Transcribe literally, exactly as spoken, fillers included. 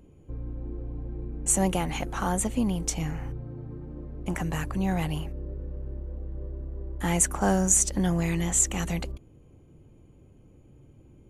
So again, hit pause if you need to, and come back when you're ready. Eyes closed and awareness gathered